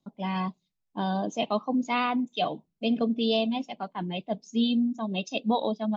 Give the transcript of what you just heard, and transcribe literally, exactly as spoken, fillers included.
hoặc là ờ, sẽ có không gian kiểu bên công ty em ấy sẽ có cả máy tập gym, xong máy chạy bộ, xong